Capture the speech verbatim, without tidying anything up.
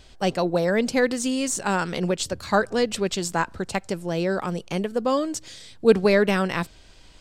like a wear and tear disease um, in which the cartilage, which is that protective layer on the end of the bones, would wear down after